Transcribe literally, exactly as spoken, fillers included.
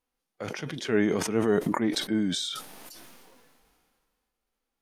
A tributary of the river Great Ouse.